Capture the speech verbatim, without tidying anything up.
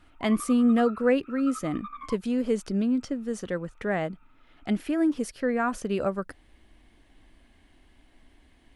and seeing no great reason to view his diminutive visitor with dread, and feeling his curiosity overcome,